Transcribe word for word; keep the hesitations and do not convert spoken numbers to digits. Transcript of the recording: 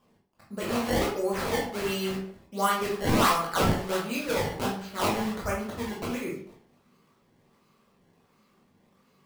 But even also we winded them down and reviewed it in twenty twenty-two.